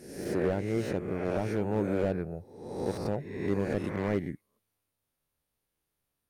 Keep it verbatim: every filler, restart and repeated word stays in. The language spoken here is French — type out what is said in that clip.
Ce dernier échapperait largement au gouvernement, pourtant démocratiquement élu.